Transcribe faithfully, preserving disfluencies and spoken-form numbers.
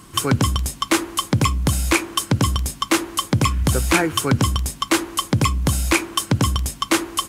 for to pay for